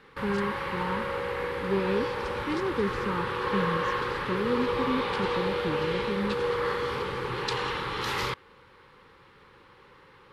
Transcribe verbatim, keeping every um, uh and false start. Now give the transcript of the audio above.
Corn flour, whey, and other soft things stolen from the people who live in the